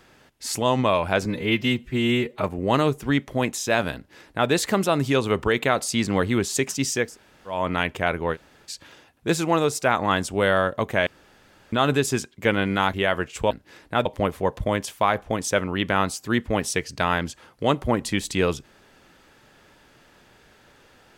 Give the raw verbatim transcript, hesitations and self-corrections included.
Slow-mo has an A D P of one oh three point seven. Now, this comes on the heels of a breakout season where he was sixty-sixth overall in nine categories. This is one of those stat lines where, okay, none of this is going to knock. He averaged twelve. Now, twelve point four points, five point seven rebounds, three point six dimes, one point two steals.